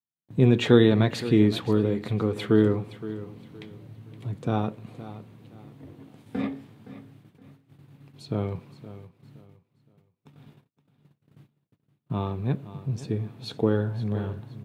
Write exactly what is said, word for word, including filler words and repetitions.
in the Cherry M X keys where they can go through like that. So, um, yep, let's see, square and round.